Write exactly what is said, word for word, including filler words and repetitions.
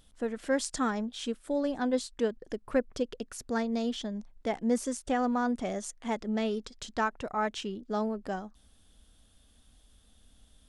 For the first time, she fully understood the cryptic explanation that Missus Telemontes had made to Doctor Archie long ago.